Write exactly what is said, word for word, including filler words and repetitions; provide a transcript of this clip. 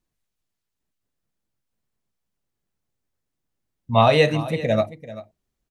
ما هي دي الفكره بقى.